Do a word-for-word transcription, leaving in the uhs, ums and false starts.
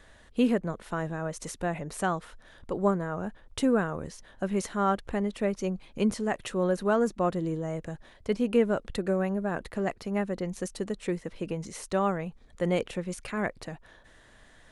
He had not five hours to spare himself, but one hour, two hours, of his hard, penetrating, intellectual as well as bodily labour did he give up to going about collecting evidence as to the truth of Higgins's story, the nature of his character,